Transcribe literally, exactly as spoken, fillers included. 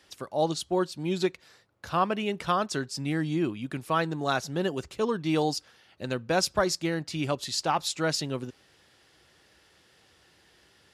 for all the sports, music, comedy, and concerts near you. You can find them last minute with killer deals, and their best price guarantee helps you stop stressing over the